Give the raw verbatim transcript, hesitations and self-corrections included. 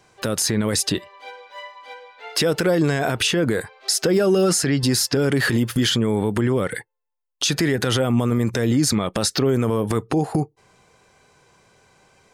Тации новостей. Театральная общага стояла среди старых лип Вишневого бульвара. Четыре этажа монументализма, построенного в эпоху